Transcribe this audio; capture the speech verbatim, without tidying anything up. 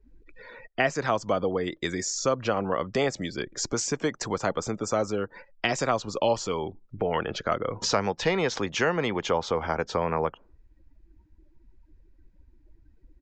Acid house, by the way, is a subgenre of dance music specific to a type of synthesizer. Acid house was also born in Chicago. Simultaneously, Germany, which also had its own electronic